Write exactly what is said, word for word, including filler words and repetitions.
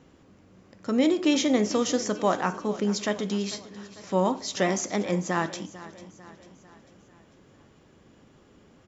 Communication and social support are coping strategies for stress and anxiety.